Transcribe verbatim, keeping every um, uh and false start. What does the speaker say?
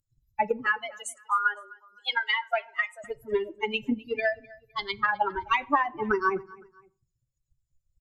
I can have it just on the internet, so I can access it from any computer, and I have it on my iPad and my iPhone.